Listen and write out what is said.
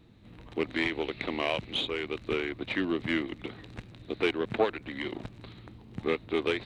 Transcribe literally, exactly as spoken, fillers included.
would be able to come out and say that they that you reviewed, that they'd reported to you, that uh, they